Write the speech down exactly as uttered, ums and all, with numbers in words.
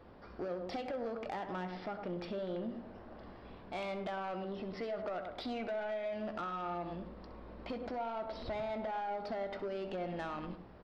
we'll take a look at my fucking team. And um, you can see I've got Cubone, um, Piplup, Sandile, Turtwig, and um,